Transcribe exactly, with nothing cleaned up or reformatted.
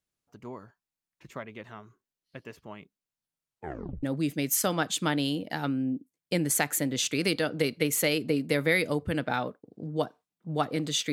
the door to try to get home at this point. You know, we've made so much money um, in the sex industry. They don't. They they say they they're very open about what what industry